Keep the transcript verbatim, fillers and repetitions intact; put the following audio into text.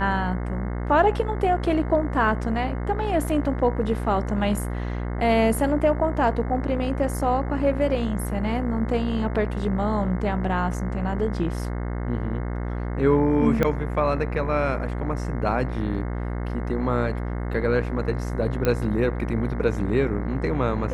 Fora que não tem aquele contato, né? Também eu sinto um pouco de falta, mas é, você não tem o contato, o cumprimento é só com a reverência, né? Não tem aperto de mão, não tem abraço, não tem nada disso. Uhum. Eu hum. já ouvi falar daquela, acho que é uma cidade que tem uma, tipo, que a galera chama até de cidade brasileira, porque tem muito brasileiro. Não tem uma, uma